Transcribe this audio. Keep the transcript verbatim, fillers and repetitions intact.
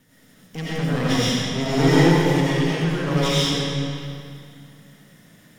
Information. We live in information